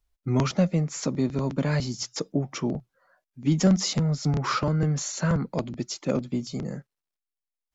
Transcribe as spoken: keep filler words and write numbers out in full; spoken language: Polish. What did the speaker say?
"Można więc sobie wyobrazić, co uczuł, widząc się zmuszonym sam odbyć te odwiedziny."